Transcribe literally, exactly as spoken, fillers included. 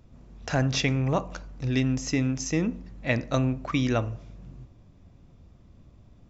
Tan Cheng Lock Lin Hsin Hsin and Ng Quee Lam